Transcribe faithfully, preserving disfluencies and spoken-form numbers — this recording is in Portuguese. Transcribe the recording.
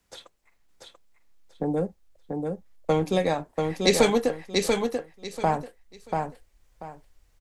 Entendeu? Entendeu? Foi muito legal, foi muito legal. E foi muita, e foi muita, e foi muita, e foi muita.